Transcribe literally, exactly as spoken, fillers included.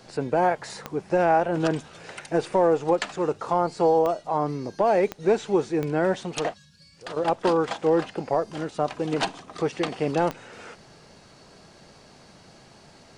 and backs with that. And then as far as what sort of console on the bike, this was in there, some sort of or upper storage compartment or something. You pushed it and it came down.